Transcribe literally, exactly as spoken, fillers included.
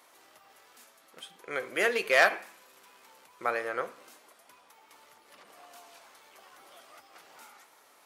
Me voy a liquear. Vale, ya no.